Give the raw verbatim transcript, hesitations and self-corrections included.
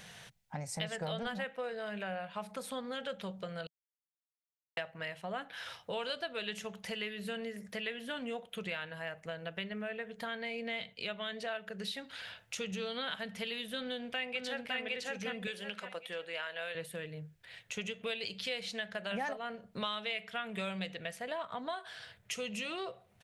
Hani sen hiç Evet, gördün onlar mü? hep öyle oynarlar. Hafta sonları da toplanırlar yapmaya falan. Orada da böyle çok televizyon iz- televizyon yoktur yani hayatlarında. Benim öyle bir tane yine yabancı arkadaşım çocuğunu hani televizyonun önünden geçerken bile çocuğun gözünü kapatıyordu yani öyle söyleyeyim. Çocuk böyle iki yaşına kadar Yani falan mavi ekran görmedi mesela ama çocuğu